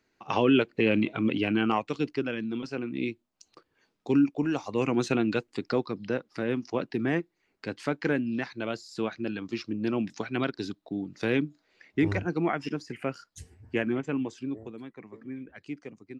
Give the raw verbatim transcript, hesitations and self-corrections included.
هقول لك يعني أم- يعني انا اعتقد كده، لان مثلا ايه، كل كل حضاره مثلا جت في الكوكب ده، فاهم، في وقت ما كانت فاكره ان احنا بس، واحنا اللي مفيش مننا، واحنا مركز الكون، فاهم. يمكن مم. احنا كمان واقعين في نفس الفخ. يعني مثلا المصريين القدماء كانوا فاكرين، اكيد كانوا فاكرين